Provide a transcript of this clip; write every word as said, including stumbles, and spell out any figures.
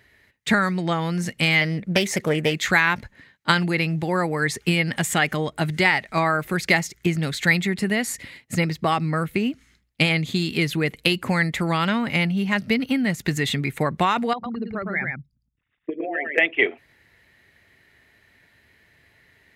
term loans, and basically they trap unwitting borrowers in a cycle of debt. Our first guest is no stranger to this. His name is Bob Murphy, and he is with Acorn Toronto, and he has been in this position before. Bob, welcome to the program. Good morning. Thank you.